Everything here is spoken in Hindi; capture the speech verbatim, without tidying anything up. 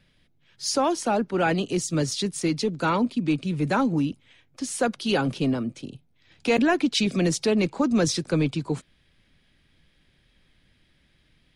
सौ साल पुरानी इस मस्जिद से जब गांव की बेटी विदा हुई तो सबकी आंखें नम थी। केरला के चीफ मिनिस्टर ने खुद मस्जिद कमेटी को